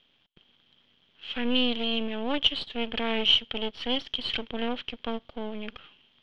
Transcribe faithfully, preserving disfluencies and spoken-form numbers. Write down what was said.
фамилия, имя, отчество, играющий полицейский с Рублевки, полковник.